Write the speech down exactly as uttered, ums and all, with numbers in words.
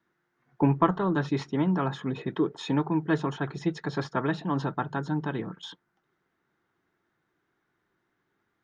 Comporta el desistiment de la sol·licitud si no compleix els requisits que s'estableixen als apartats anteriors.